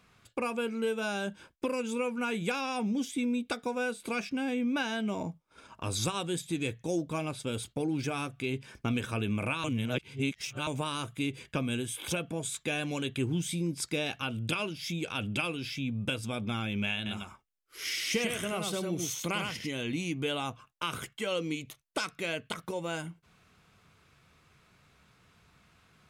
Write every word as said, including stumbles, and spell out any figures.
Spravedlivé, proč zrovna já musím mít takové strašné jméno? A závistivě koukal na své spolužáky, na Michaly Mrány, na jejich Šnaváky, Kamily Střepovské, Moniky Husínské a další a další bezvadná jména. Všechna se mu strašně líbila a chtěl mít také takové.